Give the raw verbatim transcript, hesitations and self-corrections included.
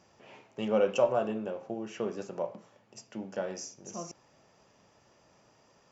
then he got a job lah then the whole show is just about these two guys just